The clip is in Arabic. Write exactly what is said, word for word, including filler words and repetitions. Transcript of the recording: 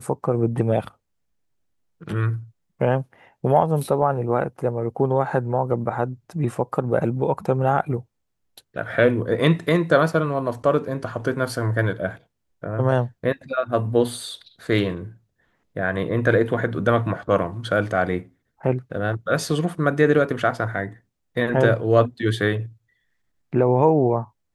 بفكر بالدماغ. مم. فاهم؟ ومعظم طبعا الوقت لما بيكون واحد معجب بحد بيفكر بقلبه اكتر من عقله. طب حلو، انت انت مثلا ولنفترض انت حطيت نفسك مكان الاهل. تمام. تمام. انت هتبص فين؟ يعني انت لقيت واحد قدامك محترم وسألت عليه. حلو. تمام، بس الظروف المادية دلوقتي مش احسن حاجة. انت حلو. what do you say؟ لو هو